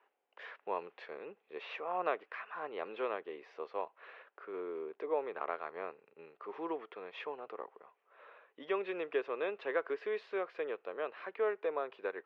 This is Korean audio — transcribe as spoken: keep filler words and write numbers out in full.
뭐 아무튼 이제 시원하게 가만히 얌전하게 있어서 그 뜨거움이 날아가면 음, 그 후로부터는 시원하더라고요. 이경진님께서는 제가 그 스위스 학생이었다면 학교할 때만 기다릴